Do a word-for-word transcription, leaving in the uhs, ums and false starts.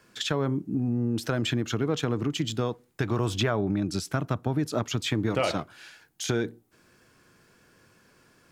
Chciałem, starałem się nie przerywać, ale wrócić do tego rozdziału między startupowiec a przedsiębiorca. Tak. Czy